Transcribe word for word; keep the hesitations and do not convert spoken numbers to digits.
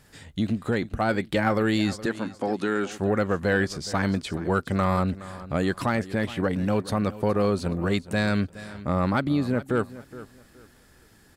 You can create private galleries, different folders for whatever various assignments you're working on. Uh, your clients can actually write notes on the photos and rate them. Um, I've been using it for